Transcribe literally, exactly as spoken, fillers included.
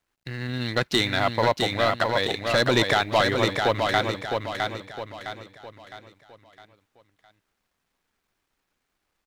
อืมก็จริงนะครับเพราะว่าผมก็กลับไปใช้บริการบ่อยอยู่บริการบ่อยกันคนกันคนกัน